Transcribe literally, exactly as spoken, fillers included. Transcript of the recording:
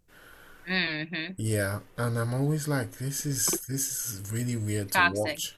Mm-hmm. Yeah, and I'm always like, this is this is really weird to Toxic. watch.